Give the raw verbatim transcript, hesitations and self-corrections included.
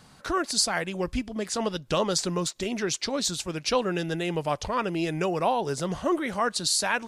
Current society, where people make some of the dumbest and most dangerous choices for their children in the name of autonomy and know-it-allism, Hungry Hearts is sadly